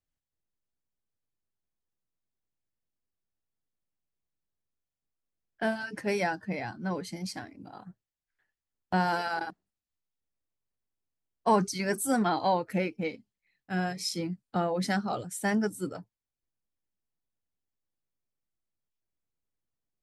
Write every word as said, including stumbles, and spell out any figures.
呃，可以啊，可以啊。那我先想一个啊。呃，哦，几个字吗？哦，可以，可以。呃，行。呃，我想好了，三个字的。